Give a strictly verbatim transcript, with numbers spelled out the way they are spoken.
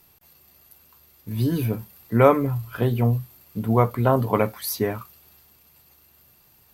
Vive, l'homme, rayon, doit plaindre la poussière.